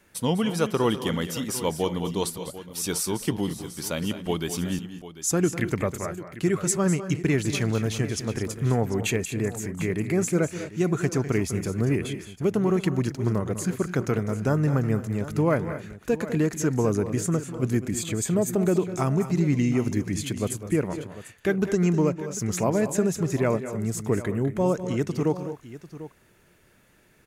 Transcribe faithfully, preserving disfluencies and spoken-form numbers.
Снова были взяты ролики эм ай ти из свободного доступа. Все ссылки будут в описании под этим видео. Салют, криптобратва! Кирюха с вами, и прежде чем вы начнете смотреть новую часть лекции Гэри Генслера, я бы хотел прояснить одну вещь. В этом уроке будет много цифр, которые на данный момент не актуальны, так как лекция была записана в две тысячи восемнадцатом году, а мы перевели ее в две тысячи двадцать первом. Как бы то ни было, смысловая ценность материала нисколько не упала, и этот урок...